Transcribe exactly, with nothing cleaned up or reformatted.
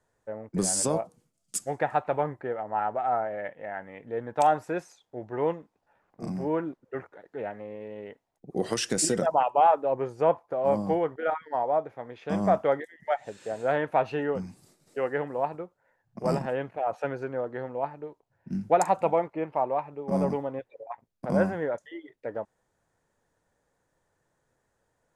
ممكن يعني لو بالظبط. ممكن حتى بانك يبقى مع بقى، يعني لان طبعا سيس وبرون اه، وبول دول يعني وحوش كاسرة. تقيلة مع بعض. اه بالظبط، اه اه. قوة كبيرة قوي مع بعض، فمش هينفع اه. تواجههم واحد. يعني لا هينفع شيء مم. يواجههم لوحده، اه. ولا هينفع سامي زين يواجههم لوحده، مم. ولا حتى بانك ينفع لوحده، ولا اه. رومان ينفع لوحده. اه. فلازم يبقى فيه تجمع.